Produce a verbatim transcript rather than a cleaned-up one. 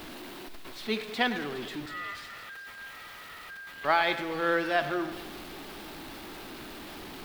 Speak tenderly to her. Cry to her that her